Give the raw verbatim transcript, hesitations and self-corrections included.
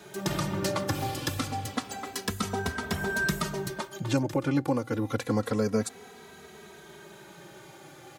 Jambo pote lipo na karibu katika makala idhaa